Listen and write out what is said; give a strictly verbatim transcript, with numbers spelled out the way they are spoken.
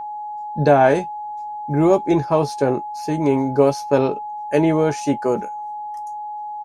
Di grew up in Houston, singing gospel anywhere she could.